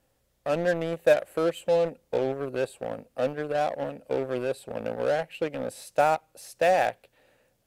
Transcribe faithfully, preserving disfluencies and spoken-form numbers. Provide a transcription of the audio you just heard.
underneath that first one, over this one, under that one, over this one, and we're actually going to stop stack